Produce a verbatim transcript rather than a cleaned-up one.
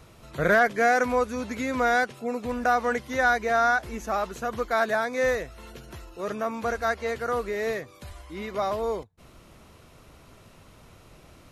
रे गैर मौजूदगी में कुणकुंडा बन के आ गया, हिसाब सब का लेंगे और नंबर का क्या करोगे ई बाहो।